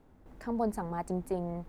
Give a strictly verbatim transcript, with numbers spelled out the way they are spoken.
ข้างบนสั่งมาจริงๆ